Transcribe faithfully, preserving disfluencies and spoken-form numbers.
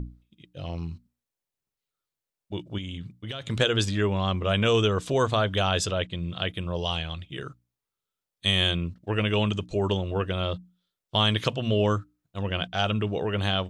um, we we got competitive as the year went on, but I know there are four or five guys that I can I can rely on here, and we're gonna go into the portal and we're gonna find a couple more, and we're gonna add them to what we're gonna have